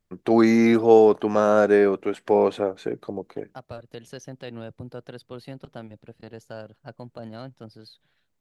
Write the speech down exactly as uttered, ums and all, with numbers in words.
Tu hijo, tu madre o tu esposa, sí, como que. Aparte, el sesenta y nueve punto tres por ciento también prefiere estar acompañado, entonces